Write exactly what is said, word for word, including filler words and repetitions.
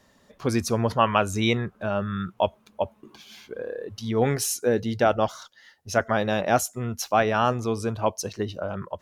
Position muss man mal sehen, ähm, ob, ob äh, die Jungs, äh, die da noch, ich sag mal, in den ersten zwei Jahren so sind, hauptsächlich, ähm, ob